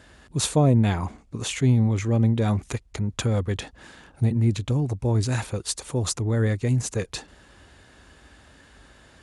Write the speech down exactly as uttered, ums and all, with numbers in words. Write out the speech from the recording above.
was fine now, but the stream was running down thick and turbid, and it needed all the boys' efforts to force the wherry against it.